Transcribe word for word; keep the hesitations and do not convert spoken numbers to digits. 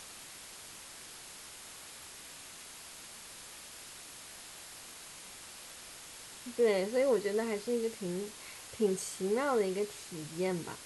对，所以我觉得还是一个挺挺奇妙的一个体验吧。